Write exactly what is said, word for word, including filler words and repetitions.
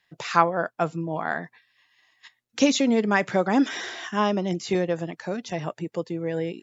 Power of More. In case you're new to my program, I'm an intuitive and a coach. I help people do really